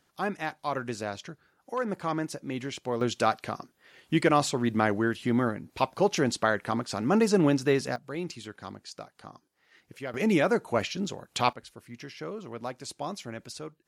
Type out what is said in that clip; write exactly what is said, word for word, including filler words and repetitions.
I'm at Otter Disaster, or in the comments at major spoilers dot com. You can also read my weird humor and pop culture-inspired comics on Mondays and Wednesdays at brain teaser comics dot com. If you have any other questions or topics for future shows or would like to sponsor an episode,